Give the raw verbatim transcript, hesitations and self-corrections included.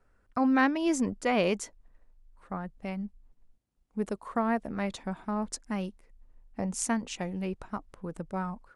"Oh, Mammy isn't dead," cried Ben, with a cry that made her heart ache and Sancho leap up with a bark.